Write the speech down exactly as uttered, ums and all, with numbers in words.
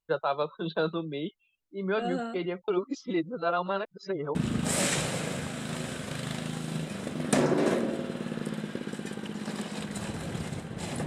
já tava já no meio, e meu amigo uhum. queria colocar o esqueleto dar uma na eu.